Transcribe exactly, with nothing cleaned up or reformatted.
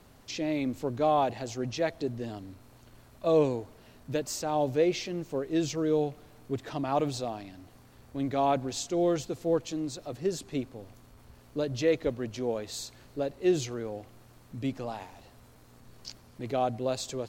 shame, for God has rejected them. Oh, that salvation for Israel would come out of Zion. When God restores the fortunes of His people, let Jacob rejoice, let Israel be glad. May God bless to us